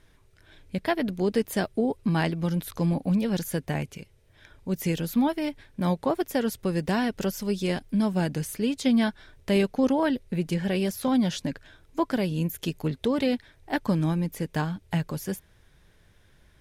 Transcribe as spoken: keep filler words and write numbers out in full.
яка відбудеться у Мельбурнському університеті. У цій розмові науковиця розповідає про своє нове дослідження та яку роль відіграє соняшник в українській культурі, економіці та екосистемі.